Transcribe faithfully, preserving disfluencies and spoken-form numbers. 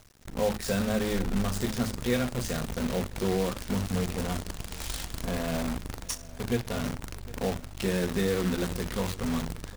Och sen är det ju, man ska ju transportera patienten och då måste man ju kunna eh, förflytta den. Och eh, det underlättar klart om man